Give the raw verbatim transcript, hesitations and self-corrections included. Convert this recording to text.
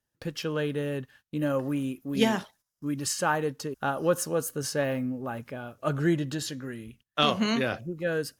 capitulated, you know, we, we, yeah. we decided to, uh, what's, what's the saying? Like, uh, agree to disagree. Oh, mm-hmm. yeah. He goes,